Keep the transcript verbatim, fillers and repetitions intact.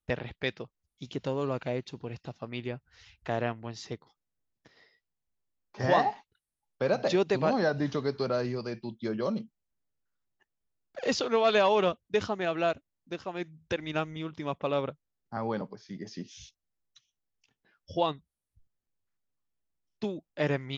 de respeto y que todo lo que ha hecho por esta familia caerá en buen seco. ¿Qué? Juan, Espérate, yo te tú no va... me habías dicho que tú eras hijo de tu tío Johnny. Eso no vale ahora. Déjame hablar. Déjame terminar mis últimas palabras. Ah, bueno, pues sí que sí. Juan, tú eres mi